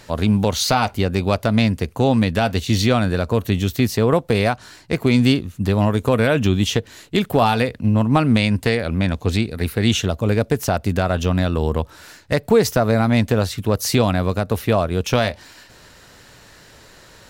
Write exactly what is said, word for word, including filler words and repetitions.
rimborsati adeguatamente come da decisione della Corte di Giustizia europea, e quindi devono ricorrere al giudice, il quale normalmente, almeno così riferisce la collega Pezzati, dà ragione a loro. È questa veramente la situazione, avvocato Fiorio? Cioè